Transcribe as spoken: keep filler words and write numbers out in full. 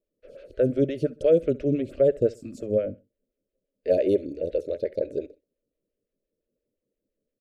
dann würde ich den Teufel tun, mich freitesten zu wollen. Ja, eben, das macht ja keinen Sinn.